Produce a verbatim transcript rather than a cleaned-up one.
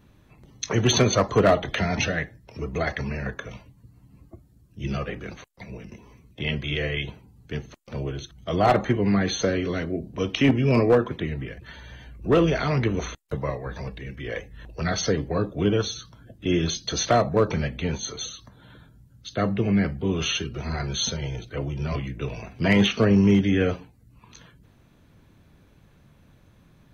ever since I put out the contract with Black America, you know they've been fucking with me. The N B A been fucking with us. A lot of people might say, like, well, but Cube, you want to work with the N B A. Really, I don't give a fuck about working with the N B A. When I say work with us, is to stop working against us. Stop doing that bullshit behind the scenes that we know you're doing. Mainstream media,